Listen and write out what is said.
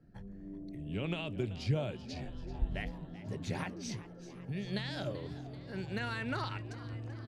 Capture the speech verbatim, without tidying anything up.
You're not the judge. The, the judge? No. No, I'm not.